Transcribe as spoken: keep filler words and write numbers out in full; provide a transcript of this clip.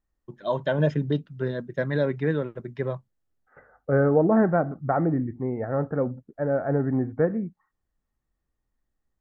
او تعملها في البيت ب- بتعملها بالجبن ولا بتجيبها؟ أه والله ب- بعمل الاثنين. يعني انت لو انا انا بالنسبه لي